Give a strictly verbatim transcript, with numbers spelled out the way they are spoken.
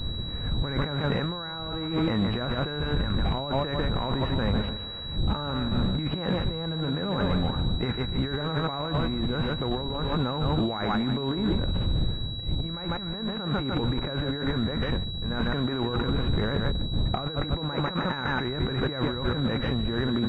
when it comes to immorality and justice and politics, all these things. Um, you can't stand in the middle anymore. If, if you're going to follow Jesus, the world wants to know, why do you believe this? You might convince some people because of your conviction, and that's going to be the work of the Spirit. Other people might come after you, but if you have real convictions, you're going to be